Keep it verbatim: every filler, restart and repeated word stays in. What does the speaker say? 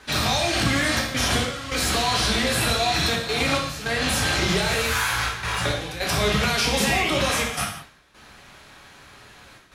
Kaltblüt Stürmerstar schließt er ab, der einundzwanzigjährige. Und jetzt können wir noch ein Schussfoto, das